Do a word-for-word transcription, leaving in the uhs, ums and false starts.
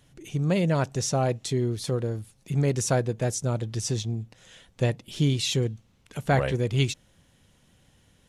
he may not decide to sort of, he may decide that that's not a decision that he should, a factor right. that he should.